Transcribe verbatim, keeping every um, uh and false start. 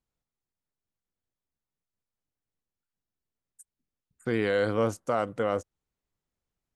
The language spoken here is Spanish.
Sí, es bastante,